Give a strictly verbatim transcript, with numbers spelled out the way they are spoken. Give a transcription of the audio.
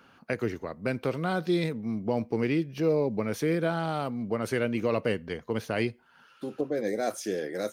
Eccoci qua, bentornati, mhmm, buon pomeriggio, buonasera, buonasera Nicola Pedde, come stai? Tutto bene, grazie, gra